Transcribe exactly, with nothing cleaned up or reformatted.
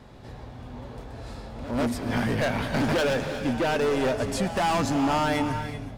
Well, that's, yeah. You've got a, you've got a, a two thousand nine